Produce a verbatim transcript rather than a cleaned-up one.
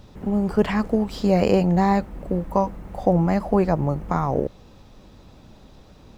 มึงคือถ้ากูเคลียร์เองได้กูก็คงไม่คุยกับมึงเปล่า